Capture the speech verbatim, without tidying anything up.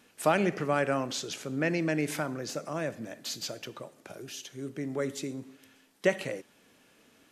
Finally, provide answers for many, many families that I have met since I took up post who have been waiting decades.